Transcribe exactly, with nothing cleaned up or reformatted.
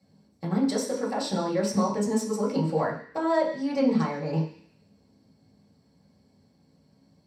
And I'm just the professional your small business was looking for, but you didn't hire me.